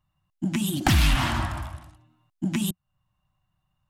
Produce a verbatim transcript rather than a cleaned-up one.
Beat. Beat.